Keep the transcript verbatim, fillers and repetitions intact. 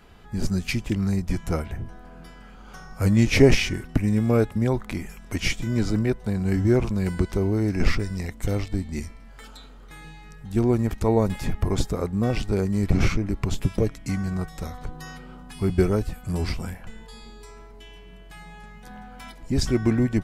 незначительные детали. Они чаще принимают мелкие, почти незаметные, но верные бытовые решения каждый день. Дело не в таланте, просто однажды они решили поступать именно так, выбирать нужное. Если бы люди